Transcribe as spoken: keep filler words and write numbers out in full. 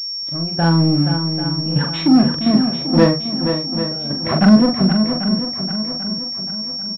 정의당 당 혁신 혁신 네, 네, 네. 다당제 다당제 다당제 다당제 다당제